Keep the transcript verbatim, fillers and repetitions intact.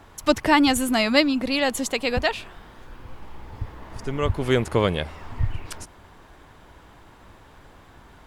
Spotkania ze znajomymi, grille, coś takiego też? W tym roku wyjątkowo nie.